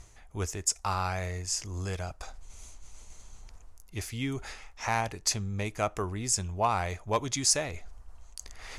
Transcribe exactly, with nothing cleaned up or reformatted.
with its eyes lit up. If you had to make up a reason why, what would you say?